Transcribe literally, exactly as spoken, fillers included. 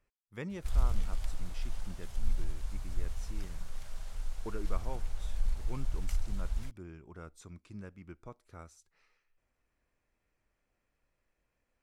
Wenn ihr Fragen habt zu den Geschichten der Bibel, die wir hier erzählen, oder überhaupt rund ums Thema Bibel oder zum Kinderbibel-Podcast,